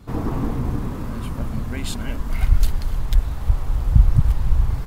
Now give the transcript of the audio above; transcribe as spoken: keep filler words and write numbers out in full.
There's fucking grease now.